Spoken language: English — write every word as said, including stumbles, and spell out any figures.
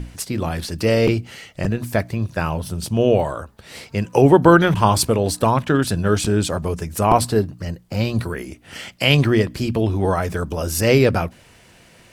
sixty lives a day and infecting thousands more. In overburdened hospitals, doctors and nurses are both exhausted and angry. Angry at people who are either blasé about